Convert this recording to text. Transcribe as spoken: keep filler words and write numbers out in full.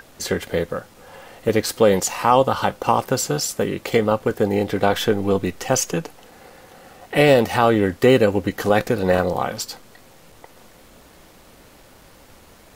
research paper. It explains how the hypothesis that you came up with in the introduction will be tested and how your data will be collected and analyzed.